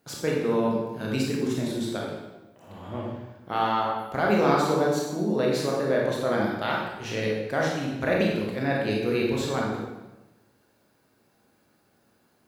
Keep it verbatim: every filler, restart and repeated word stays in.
späť do distribučnej sústavy. Aha. A pravidlá na Slovensku legislatíva je postavená tak, že každý prebytok energie, ktorý je posielaný